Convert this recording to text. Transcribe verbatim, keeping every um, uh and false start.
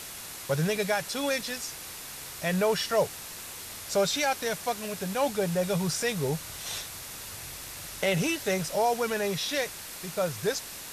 But the nigga got two inches and no stroke. So she out there fucking with the no good nigga who's single. And he thinks all women ain't shit because this